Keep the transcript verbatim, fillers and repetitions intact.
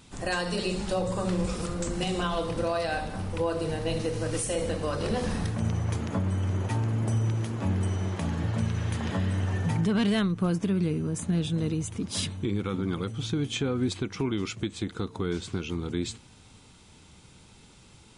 Radili tokom ne malog broja godina, negde dvadesetak godina. Dobar dan, pozdravljaju vas Snežana Ristić i Radonja Leposević, a vi ste čuli u špici kako je Snežana Ristić